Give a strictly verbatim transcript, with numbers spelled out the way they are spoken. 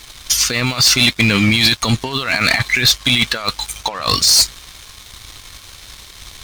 famous Filipino music composer and actress Pilita Corrales.